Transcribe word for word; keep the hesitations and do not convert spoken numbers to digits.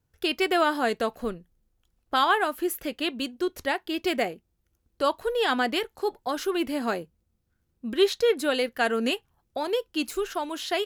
কেটে দেওয়া হয় তখন, পাওয়ার অফিস থেকে বিদ্যুৎটা কেটে দেয়, তখনই আমাদের খুব অসুবিধে হয়, বৃষ্টির জলের কারণে অনেক কিছু সমস্যাই